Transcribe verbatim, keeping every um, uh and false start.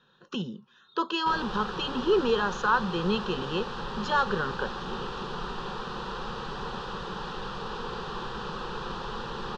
तो केवल भक्ति ही मेरा साथ देने के लिए जागरण करती रहती।